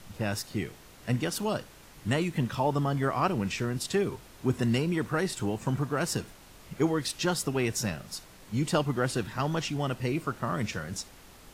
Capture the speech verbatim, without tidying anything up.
CastQ. And guess what? Now you can call them on your auto insurance too, with the Name Your Price tool from Progressive. It works just the way it sounds. You tell Progressive how much you want to pay for car insurance,